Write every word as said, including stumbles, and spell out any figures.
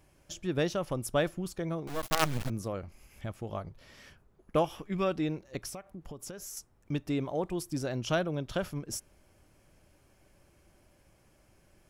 Beispiel, welcher von zwei Fußgängern überfahren werden soll. Hervorragend. Doch über den exakten Prozess, mit dem Autos diese Entscheidungen treffen, ist